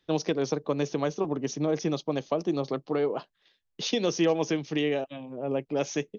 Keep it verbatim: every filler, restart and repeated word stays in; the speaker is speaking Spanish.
tenemos que regresar con este maestro porque si no, él sí nos pone falta y nos reprueba. Y nos íbamos en friega a, a la clase.